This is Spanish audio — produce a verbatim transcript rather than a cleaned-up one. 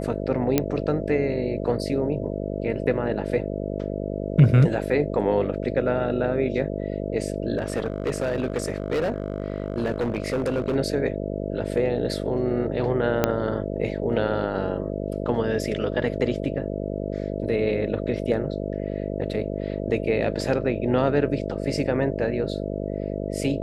factor muy importante consigo mismo, que es el tema de la fe. Uh-huh. La fe, como lo explica la, la Biblia, es la certeza de lo que se espera, la convicción de lo que no se ve. La fe es un es una es una ¿cómo decirlo? característica de los cristianos, ¿cachai? De que a pesar de no haber visto físicamente a Dios, sí